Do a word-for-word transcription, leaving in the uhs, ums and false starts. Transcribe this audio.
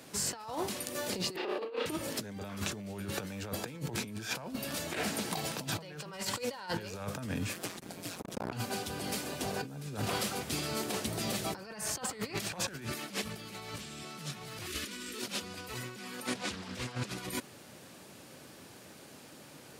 Sal, que a gente deixou por último. Lembrando que o molho também já tem um pouquinho de sal. Então, tem que tomar esse cuidado, exatamente. Finalizar. Agora é só servir? Só servir.